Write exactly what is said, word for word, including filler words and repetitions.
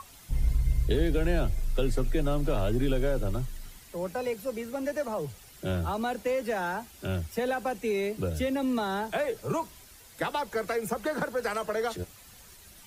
ए गणिया, कल सबके नाम का हाजिरी लगाया था ना? टोटल एक सौ बीस बंदे थे भाऊ। अमर तेजा, छेलापति, चिन्नम्मा। रुक, क्या बात करता है? इन सबके घर पे जाना पड़ेगा?